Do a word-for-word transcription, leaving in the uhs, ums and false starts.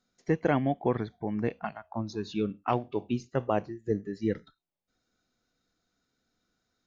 Este tramo corresponde a la concesión Autopista Valles del Desierto.